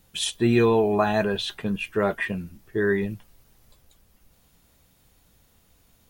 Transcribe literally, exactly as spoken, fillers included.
Steel lattice construction, period.